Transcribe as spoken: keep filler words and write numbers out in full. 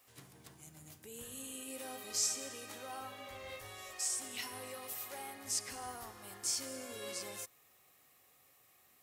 And in the beat of a city drum, see how your friends come in twos or